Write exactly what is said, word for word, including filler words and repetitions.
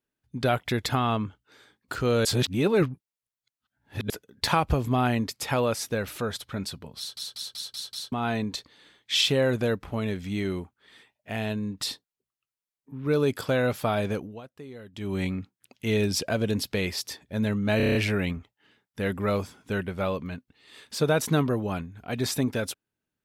Doctor Tom, could you top of mind tell us their first principles? Mind share their point of view and really clarify that what they are doing is evidence-based and they're measuring their growth, their development. So that's number one. I just think that's